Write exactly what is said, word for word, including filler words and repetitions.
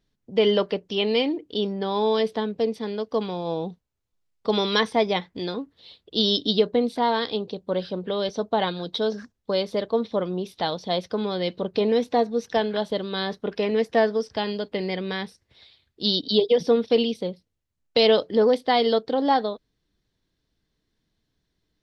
de lo que tienen y no están pensando como como más allá, ¿no? Y, y yo pensaba en que, por ejemplo, eso para muchos puede ser conformista, o sea, es como de, ¿por qué no estás buscando hacer más? ¿Por qué no estás buscando tener más? Y, y ellos son felices. Pero luego está el otro lado